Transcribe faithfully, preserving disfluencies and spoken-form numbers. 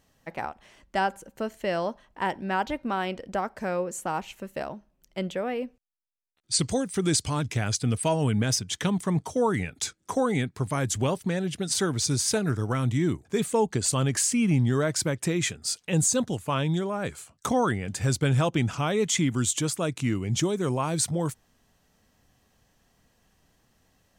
checkout. That's fulfill at magicmind.co slash fulfill. Enjoy. Support for this podcast and the following message come from Corient. Corient provides wealth management services centered around you. They focus on exceeding your expectations and simplifying your life. Corient has been helping high achievers just like you enjoy their lives more